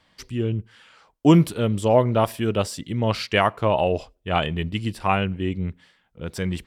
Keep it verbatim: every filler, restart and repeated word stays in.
spielen und ähm, sorgen dafür, dass sie immer stärker auch ja in den digitalen Wegen letztendlich